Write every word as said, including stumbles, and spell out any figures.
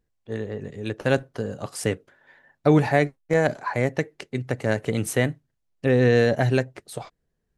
لثلاث اقسام. اول حاجه حياتك انت ك... كانسان، آه، اهلك،